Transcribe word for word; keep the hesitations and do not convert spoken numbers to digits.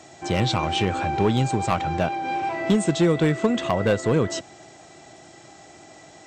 减少是很多因素造成的，因此只有对蜂巢的所有器